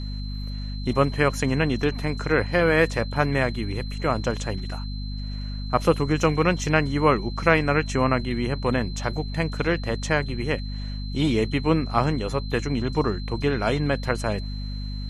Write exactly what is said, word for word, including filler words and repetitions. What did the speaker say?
이번 퇴역 승인은 이들 탱크를 해외에 재판매하기 위해 필요한 절차입니다. 앞서 독일 정부는 지난 이월 우크라이나를 지원하기 위해 보낸 자국 탱크를 대체하기 위해 이 예비분 구십육 대 중 일부를 독일 라인메탈사에